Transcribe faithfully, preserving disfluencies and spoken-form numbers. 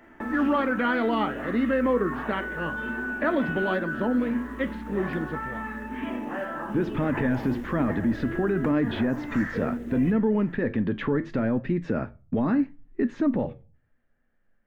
Your ride or die alive at ebay motors dot com. Eligible items only. Exclusions apply. This podcast is proud to be supported by Jets Pizza, the number one pick in Detroit-style pizza. Why? It's simple.